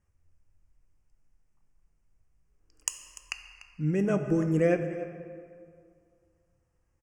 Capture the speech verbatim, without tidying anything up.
Mina bonyirep